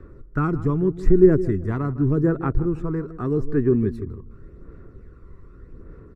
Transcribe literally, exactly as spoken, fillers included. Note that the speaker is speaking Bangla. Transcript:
তার যমজ ছেলে আছে যারা দু হাজার আঠারো সালের আগস্টে জন্মেছিল।